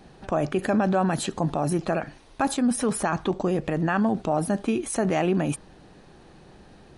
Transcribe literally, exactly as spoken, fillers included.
poetikama domaćih kompozitora, pa ćemo se u satu koji je pred nama upoznati sa delima